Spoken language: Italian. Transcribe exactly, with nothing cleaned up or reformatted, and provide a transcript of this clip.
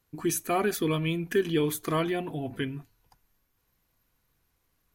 Conquistare solamente gli Australian Open.